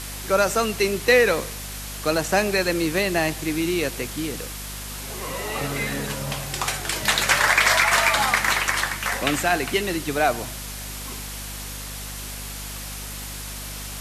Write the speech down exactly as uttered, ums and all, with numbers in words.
Corazón tintero, con la sangre de mis venas escribiría te quiero. González, ¿quién me ha dicho bravo?